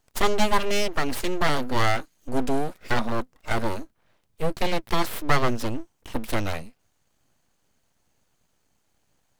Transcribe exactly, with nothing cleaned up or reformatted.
चन्डीगढ़नि बांसिन बाहागोआ गुदु हाहब आरो इउकेलिप्टास बागानजों खोबजानाय।